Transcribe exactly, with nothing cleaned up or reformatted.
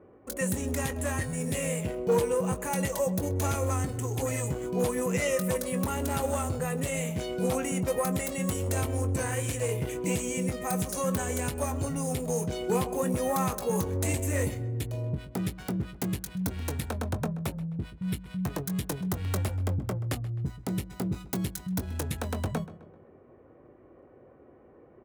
Tezingatanine olo akale okupa abantu uyu uyu eve ni mana wangane ulipe kwa mene ninga mutaire iyi ni mpavu zona ya kwa mulungu wako ni wako tite